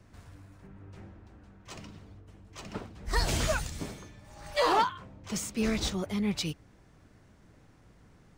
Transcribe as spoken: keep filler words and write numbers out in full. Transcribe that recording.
The spiritual energy.